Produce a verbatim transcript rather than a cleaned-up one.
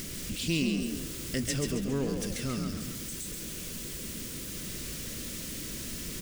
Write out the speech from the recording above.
king, and tell the world to come.